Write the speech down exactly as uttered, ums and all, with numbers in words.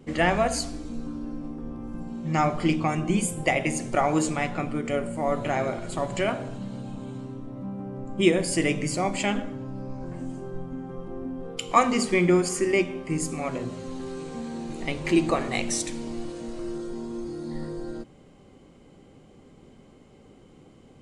drivers. Now click on this, that is browse my computer for driver software. Here select this option. On this window select this model and click on next.